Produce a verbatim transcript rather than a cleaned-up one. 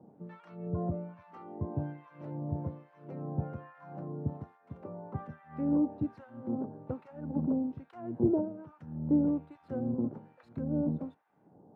T'es où, petite sœur? Dans quel Brooklyn, chez quel fumeur? T'es où, petite sœur? Est-ce que son